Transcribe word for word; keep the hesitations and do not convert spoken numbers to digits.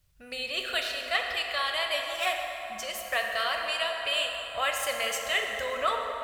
मेरी खुशी का ठिकाना नहीं है जिस प्रकार मेरा पे और सेमेस्टर दोनों